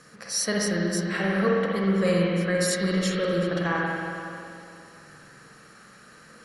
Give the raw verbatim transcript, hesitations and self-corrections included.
Citizens had hoped in vain for a Swedish relief attack.